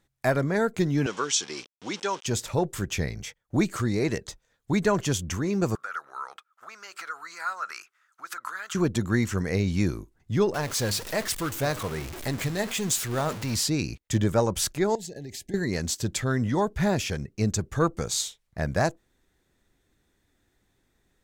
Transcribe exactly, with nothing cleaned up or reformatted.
At American University, we don't just hope for change, we create it. We don't just dream of a better world, we make it a reality. With a graduate degree from A U, you'll access expert faculty and connections throughout D C to develop skills and experience to turn your passion into purpose. And that